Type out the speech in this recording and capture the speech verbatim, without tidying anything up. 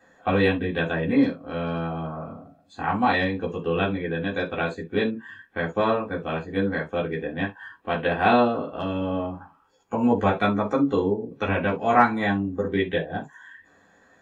Kalau yang di data ini eh, sama ya, kebetulan gitu ya, tetrasiklin fever, tetrasiklin fever gitu ya. Padahal eh, pengobatan tertentu terhadap orang yang berbeda